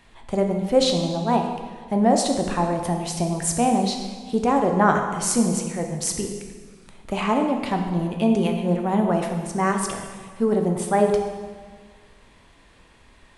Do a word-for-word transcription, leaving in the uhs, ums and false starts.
that had been fishing in the lake, and most of the pirates understanding Spanish, he doubted not as soon as he heard them speak. They had in their company an Indian who had run away from his master, who would have enslaved him.